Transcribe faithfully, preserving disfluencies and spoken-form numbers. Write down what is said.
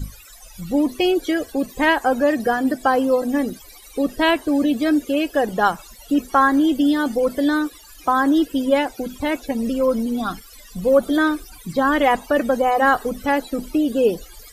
बूटें च उत्थै अगर गंद पाई ओड़ङन उत्थै टूरिज्म केह् करदा कि पानी दियां बोतलां पानी पियै उत्थै छंडी ओड़नियां बोतलां जां रैपर बगैरा उत्थै सुट्टी गे